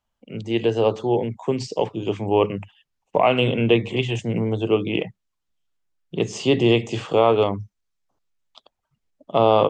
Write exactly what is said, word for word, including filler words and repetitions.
die Literatur und Kunst aufgegriffen wurden, vor allen Dingen in der griechischen Mythologie. Jetzt hier direkt die Frage, äh,